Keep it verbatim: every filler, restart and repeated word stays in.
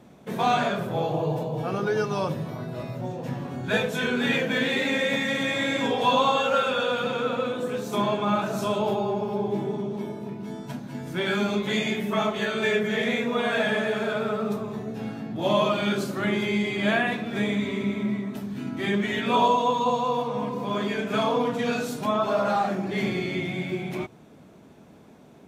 Fire fall. Hallelujah, Lord. Let your living waters restore my soul. Fill me from your living well, waters free and clean. Give me, Lord, for you know just what I need.